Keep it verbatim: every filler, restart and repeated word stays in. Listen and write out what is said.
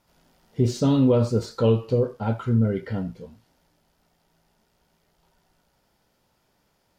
His son was the sculptor Acri Mericanto.